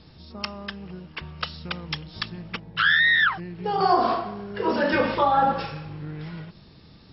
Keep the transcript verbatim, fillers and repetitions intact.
Não! Cosa ti ho fatto?